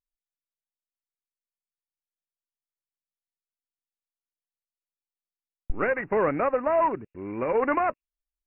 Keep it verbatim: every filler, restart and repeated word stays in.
Ready for another load? Load 'em up!